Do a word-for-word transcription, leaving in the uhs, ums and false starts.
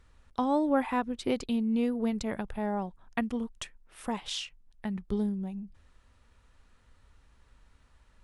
All were habited in new winter apparel and looked fresh and blooming.